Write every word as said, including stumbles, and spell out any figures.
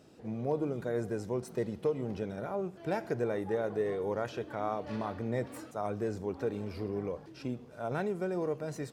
Modul în care îți dezvolți teritoriul în general pleacă de la ideea de orașe ca magnet al dezvoltării în jurul lor. Și la nivel european se